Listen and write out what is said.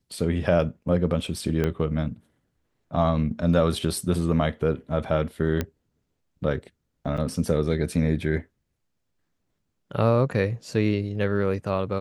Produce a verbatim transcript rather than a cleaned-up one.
So he had like a bunch of studio equipment. Um, and that was just this is the mic that I've had for like I don't know since I was like a teenager. Oh, okay. So you, you never really thought about